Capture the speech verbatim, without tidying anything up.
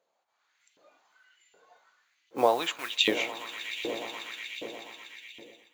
малыш мультиш.